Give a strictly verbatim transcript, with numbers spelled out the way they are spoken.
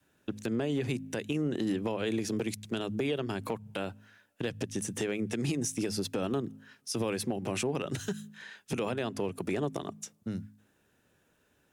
hjälpte mig att hitta in i vad är liksom rytmen att be de här korta repetitiva, inte minst Jesusbönen, så var det i småbarnsåren. För då hade jag inte orkat be något annat. Mm.